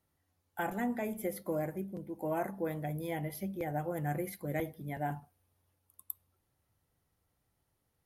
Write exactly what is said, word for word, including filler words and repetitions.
Harlangaitzezko erdi-puntuko arkuen gainean esekia dagoen harrizko eraikina da.